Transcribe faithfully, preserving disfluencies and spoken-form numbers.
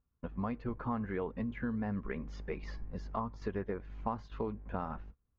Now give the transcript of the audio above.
Of mitochondrial intermembrane space is oxidative phosphodiesterase.